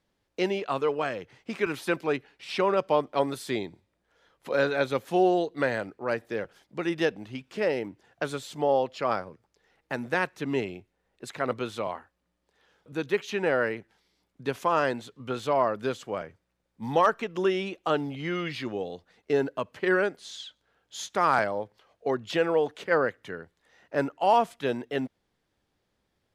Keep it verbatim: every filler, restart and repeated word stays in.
any other way. He could have simply shown up on, on the scene as a full man right there. But he didn't. He came as a small child. And that, to me, is kind of bizarre. The dictionary defines bizarre this way: markedly unusual in appearance, style, or general character, and often in